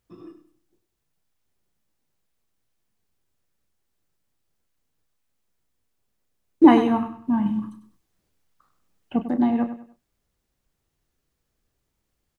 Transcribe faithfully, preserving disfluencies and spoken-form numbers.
ايوه ايوه. ربنا يرب.